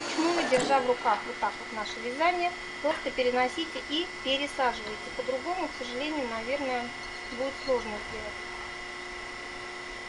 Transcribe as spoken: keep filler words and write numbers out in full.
Вручную, держа в руках вот так вот наше вязание, просто переносите и пересаживайте. По-другому, к сожалению, наверное, будет сложно сделать.